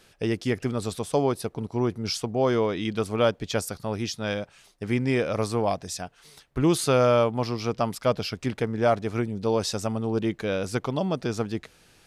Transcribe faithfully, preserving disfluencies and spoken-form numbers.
які активно застосовуються, конкурують між собою і дозволяють під час технологічної війни розвиватися. Плюс, можу вже там сказати, що кілька мільярдів гривень вдалося за минулий рік зекономити завдяки